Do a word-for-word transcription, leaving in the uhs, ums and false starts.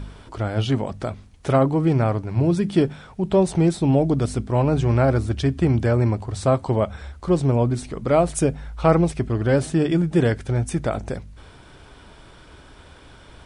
kraja života. Tragovi narodne muzike u tom smislu mogu da se pronađu u najrazličitijim delima Korsakova kroz melodijske obrazce, harmonske progresije ili direktne citate.